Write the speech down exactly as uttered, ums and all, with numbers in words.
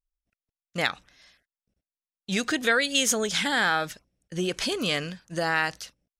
Now, you could very easily have the opinion that